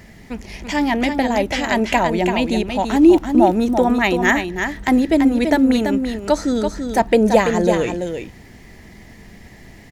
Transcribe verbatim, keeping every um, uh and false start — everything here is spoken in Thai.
ถ้างั้นไม่เป็นไรถ้าอันเก่ายังไม่ดีพออันนี้หมอมีตัวใหม่นะอันนี้เป็นวิตามินก็คือจะเป็นยาเลย